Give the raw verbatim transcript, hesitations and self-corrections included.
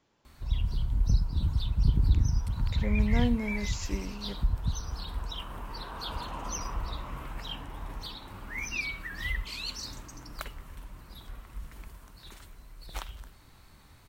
Криминальная Россия.